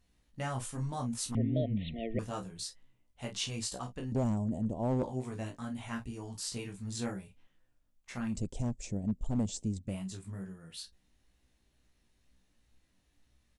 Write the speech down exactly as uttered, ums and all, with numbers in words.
Now for months my months with others had chased up and down and all over that unhappy old state of Missouri, trying to capture and punish these bands of murderers.